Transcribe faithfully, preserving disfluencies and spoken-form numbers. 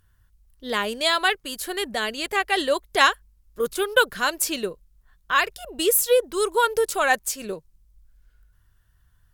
লাইনে আমার পিছনে দাঁড়িয়ে থাকা লোকটা প্রচণ্ড ঘামছিল আর কি বিশ্রী দুর্গন্ধ ছড়াচ্ছিল।